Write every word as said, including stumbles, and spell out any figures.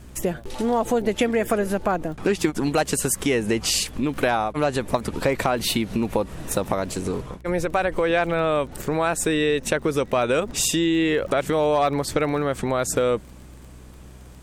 Nu a fost decembrie fără zăpadă. Nu știu, îmi place să schiez, deci nu prea îmi place faptul că e cald și nu pot să fac acest lucru. Mi se pare că o iarnă frumoasă e cea cu zăpadă și ar fi o atmosferă mult mai frumoasă